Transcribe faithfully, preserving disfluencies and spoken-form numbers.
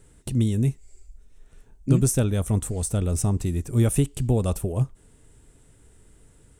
Mini. Då mm. beställde jag från två ställen samtidigt och jag fick båda två.